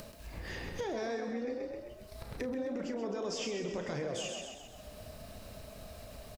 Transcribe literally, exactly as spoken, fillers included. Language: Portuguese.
É, eu me, eu me lembro que uma delas tinha ido para Carreira Sul.